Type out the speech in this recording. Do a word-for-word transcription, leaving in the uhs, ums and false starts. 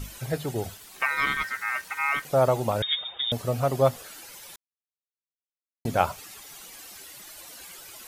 해주고 라고 말하는 그런 하루가 입니다.